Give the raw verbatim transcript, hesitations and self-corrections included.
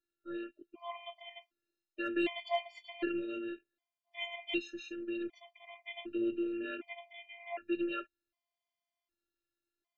hayatı doğrulamayla. Ben beyni kendisi kendim olanı. Benim geçmişim, benim kültürüm, benim doğduğum yer, benim büyüdüğüm yer, benim yaptığım.